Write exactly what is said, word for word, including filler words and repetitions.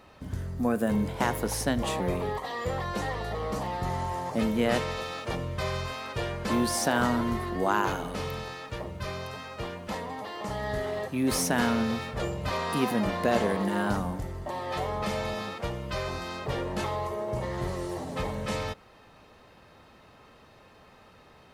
more than half a century, and yet you sound wow. You sound even better now.